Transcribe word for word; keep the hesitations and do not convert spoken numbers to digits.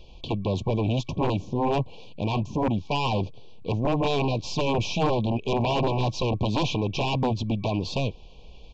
kid does, whether he's twenty-four and I'm forty-five, if we're wearing that same shield and, and riding in that same position, the job needs to be done the same.